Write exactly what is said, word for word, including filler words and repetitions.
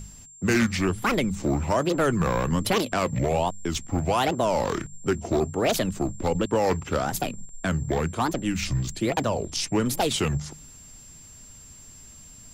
Major funding for Harvey Birdman Attorney at Law is provided by the Corporation for Public Broadcasting and by contributions to Adult Swim Station.